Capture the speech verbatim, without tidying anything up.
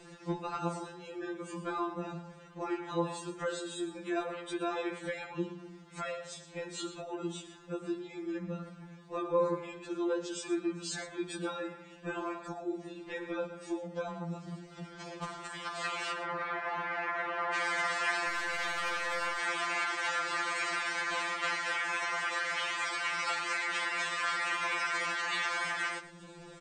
behalf of the new member for Balmain, I acknowledge the presence in the gallery today of family, friends and supporters of the new member. I welcome you to the Legislative Assembly today, and I call the member for Balmain.